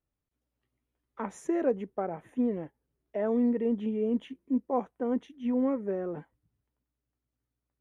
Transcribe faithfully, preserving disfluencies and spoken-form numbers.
A cera de parafina é um ingrediente importante de uma vela.